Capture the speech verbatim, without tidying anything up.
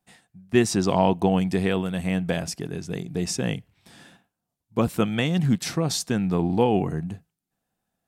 this is all going to hell in a handbasket, as they, they say. But the man who trusts in the Lord